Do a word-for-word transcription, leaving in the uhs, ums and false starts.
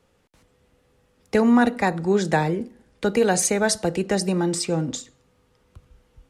Té un marcat gust d'all, tot i les seves petites dimensions.